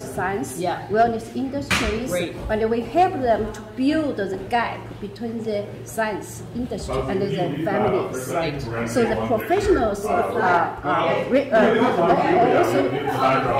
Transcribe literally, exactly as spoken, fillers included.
science, yeah. wellness industries, Great. But we help them to build the gap between the science industry and the families. Right. So the professionals uh, uh, uh, also